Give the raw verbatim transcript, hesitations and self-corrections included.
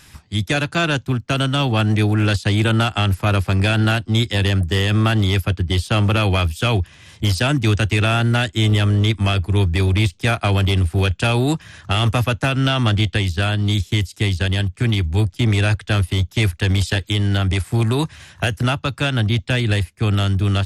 Ikarakara tolo-tanana ho an'ireo olona sahirana any farafangana ny R M D M ny efatra desambra ho avy zao. Izany dia ho tanterahana eny amin'ny Magro Beoririka ao andrenivohitra ao, ampahafantarina mandritra izany hetsika izany ihany koa ny boky mirakitra amin'ny fehi-kevitra misa enina amby folo atinapaka nandritra ilay fotoana andona